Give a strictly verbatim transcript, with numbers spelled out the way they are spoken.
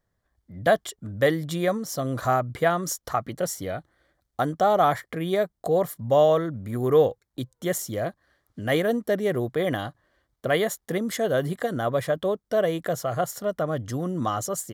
डच् Belgium संघाभ्यां स्थापितस्य अन्ताराष्ट्रियकोर्फ्बौल् bureau इत्यस्य नैरन्तर्यरूपेण त्रयस्त्रिंशदधिकनवशतोत्तरैकसहस्रतम जून् मासस्य